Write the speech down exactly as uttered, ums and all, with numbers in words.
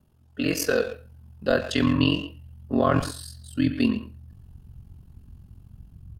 Please, sir, the chimney wants sweeping.